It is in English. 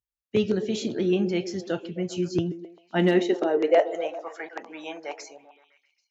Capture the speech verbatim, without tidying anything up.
Beagle efficiently indexes documents using iNotify without the need for frequent re-indexing.